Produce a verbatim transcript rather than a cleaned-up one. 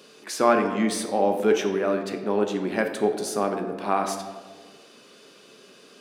exciting use of virtual reality technology. We have talked to Simon in the past